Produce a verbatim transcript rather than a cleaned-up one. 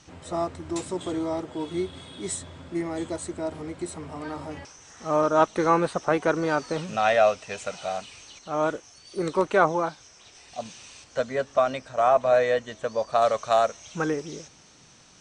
साथ दो सौ परिवार को भी इस बीमारी का शिकार होने की संभावना है। और आपके गांव में सफाई कर्मी आते हैं? ना आए थे सरकार। और इनको क्या हुआ? अब तबीयत पानी खराब है या जैसे बुखार उखार मलेरिया